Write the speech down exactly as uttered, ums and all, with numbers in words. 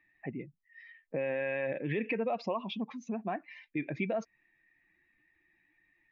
عادي يعني. آه غير كده بقى بصراحه عشان اكون صريح معاك، بيبقى في بقى